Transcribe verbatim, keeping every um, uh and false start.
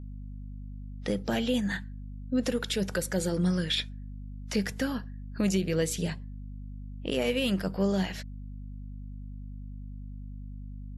«Ты Полина», — вдруг четко сказал малыш. «Ты кто?» — удивилась я. «Я Венька Кулаев».